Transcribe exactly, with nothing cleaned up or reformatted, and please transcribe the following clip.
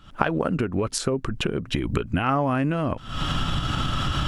I wondered what so perturbed you, but now I know.